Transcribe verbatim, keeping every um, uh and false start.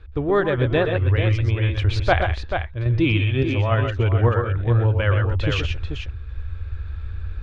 The word evidently raised me in its respect, and indeed it is a large good word, and will bear repetition.